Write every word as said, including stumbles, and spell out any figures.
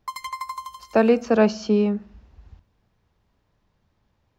столица россии